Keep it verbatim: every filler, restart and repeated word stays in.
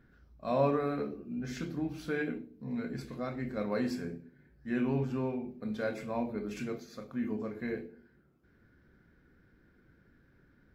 और निश्चित रूप से इस प्रकार की कार्रवाई से ये लोग जो पंचायत चुनाव के दृष्टिगत सक्रिय होकर के